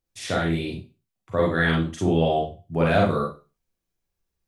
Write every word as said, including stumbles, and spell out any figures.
shiny program, tool, whatever,